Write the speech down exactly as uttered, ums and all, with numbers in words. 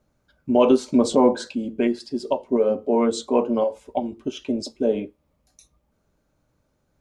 Modest Mussorgsky based his opera "Boris Godunov" on Pushkin's play.